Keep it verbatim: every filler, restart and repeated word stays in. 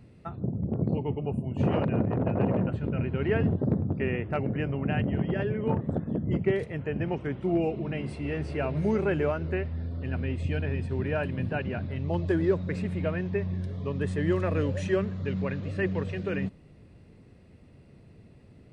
Un poco cómo funciona el plan de alimentación territorial, que está cumpliendo un año y algo, y que entendemos que tuvo una incidencia muy relevante en las mediciones de inseguridad alimentaria en Montevideo específicamente, donde se vio una reducción del cuarenta y seis por ciento de la